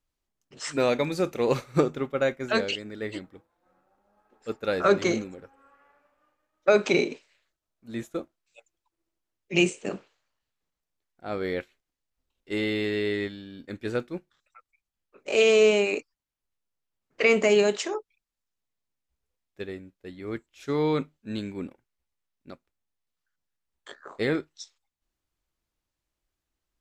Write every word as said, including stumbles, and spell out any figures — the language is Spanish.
No, hagamos otro, otro para que se vea Ok, bien el ejemplo. Otra vez, ok, elige un número. ok, ¿Listo? listo. A ver. el- ¿Empieza tú? Eh, treinta y ocho. Treinta y ocho. Ninguno. No. El